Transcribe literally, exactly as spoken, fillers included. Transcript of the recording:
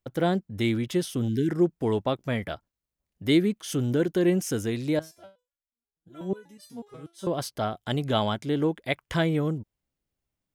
जात्रांत देवीचें सुंदर रूप पळोवपाक मेळटा. देवीक सुंदर तरेन सजयल्ली आसता. णव्वद दीस मकरोत्सव आसता आनी गांवांतले लोक एकठांय येवन